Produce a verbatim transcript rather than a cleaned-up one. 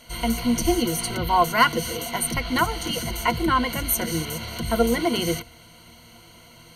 and continues to evolve rapidly as technology and economic uncertainty have eliminated